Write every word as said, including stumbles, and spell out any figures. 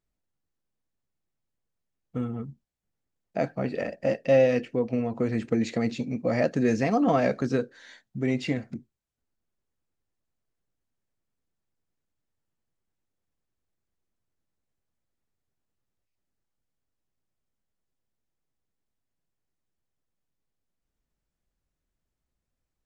Uhum. É, pode, é, é, é, tipo alguma coisa de politicamente incorreta do desenho ou não? É coisa bonitinha?